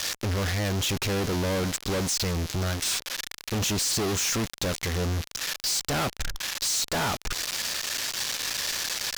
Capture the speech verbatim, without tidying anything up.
In her hand she carried a large blood-stained knife. Then she still shrieked after him, "Stop! Stop!"